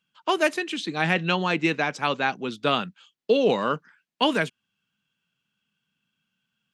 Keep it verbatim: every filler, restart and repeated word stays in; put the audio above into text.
Oh, that's interesting. I had no idea that's how that was done. Or, oh, that's